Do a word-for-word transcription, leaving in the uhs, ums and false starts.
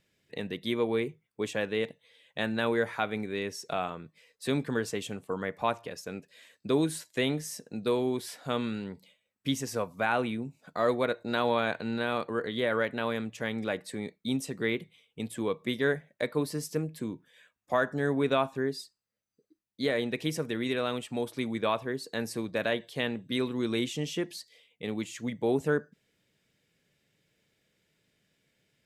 in the giveaway, which I did. And now we're having this um, Zoom conversation for my podcast. And those things, those um, pieces of value are what now, uh, now, yeah, right now I'm trying like to integrate into a bigger ecosystem to partner with authors. Yeah, in the case of the Reader Lounge, mostly with authors. And so that I can build relationships in which we both are